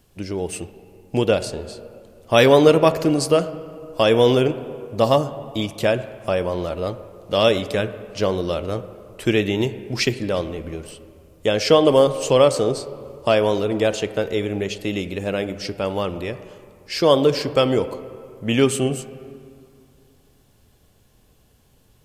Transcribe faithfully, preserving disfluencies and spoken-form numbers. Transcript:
ducu olsun. Mu derseniz. Hayvanlara baktığınızda hayvanların daha ilkel hayvanlardan, daha ilkel canlılardan türediğini bu şekilde anlayabiliyoruz. Yani şu anda bana sorarsanız hayvanların gerçekten evrimleştiği ile ilgili herhangi bir şüphem var mı diye. Şu anda şüphem yok. Biliyorsunuz